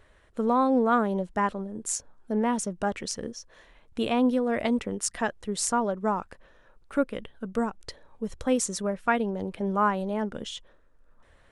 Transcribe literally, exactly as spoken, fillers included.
The long line of battlements, the massive buttresses, the angular entrance cut through solid rock, crooked, abrupt, with places where fighting men can lie in ambush.